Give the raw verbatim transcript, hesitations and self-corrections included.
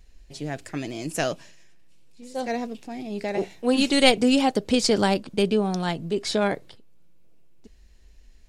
you have coming in. So you just so, got to have a plan. You got to. When you do that, do you have to pitch it like they do on like Big Shark?